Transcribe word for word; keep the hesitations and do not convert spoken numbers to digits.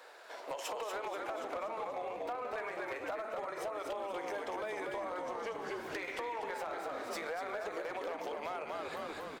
Nosotros debemos estar superando constantemente, estar actualizando de todos los decretos, leyes, de toda la resolución, de todo lo que sale, si realmente queremos transformar